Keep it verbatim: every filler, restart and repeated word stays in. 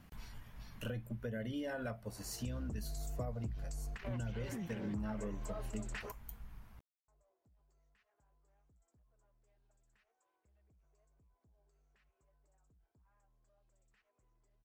Recuperaría la posesión de sus fábricas una vez terminado el conflicto.